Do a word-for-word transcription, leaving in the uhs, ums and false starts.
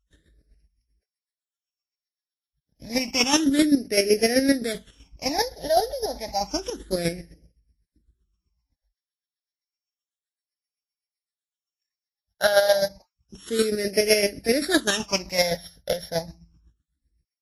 Literalmente, literalmente. El, lo único que pasó que fue... Ah, sí, me enteré. Pero eso no es porque es eso.